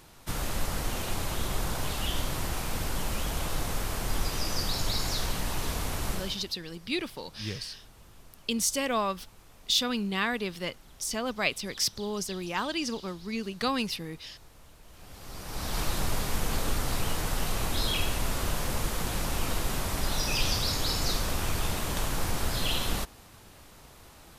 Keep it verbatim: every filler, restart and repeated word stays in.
Relationships are really beautiful. Yes. Instead of showing narrative that celebrates or explores the realities of what we're really going through.